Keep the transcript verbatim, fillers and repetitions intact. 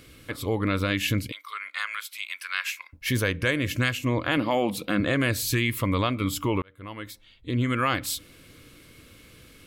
rights organizations, including Amnesty International. She's a Danish national and holds an M S c from the London School of Economics in Human Rights.